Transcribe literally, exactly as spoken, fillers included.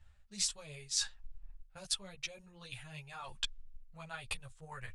Leastways, that's where I generally hang out when I can afford it.